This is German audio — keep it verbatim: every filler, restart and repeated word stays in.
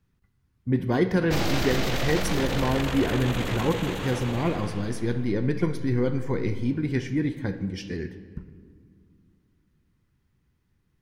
Mit weiteren Identitätsmerkmalen wie einem geklauten Personalausweis werden die Ermittlungsbehörden vor erhebliche Schwierigkeiten gestellt.